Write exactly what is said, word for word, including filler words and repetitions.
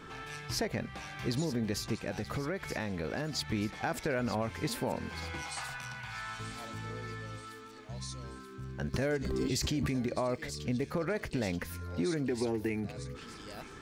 Second is moving the stick at the correct angle and speed after an arc is formed. And third is keeping the arc in the correct length during the welding